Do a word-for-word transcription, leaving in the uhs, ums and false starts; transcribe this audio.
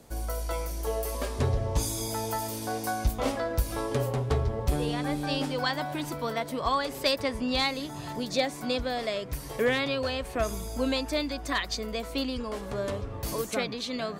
The other thing, the other principle that we always set as Nyali, we just never like run away from, we maintain the touch and the feeling of uh, or tradition of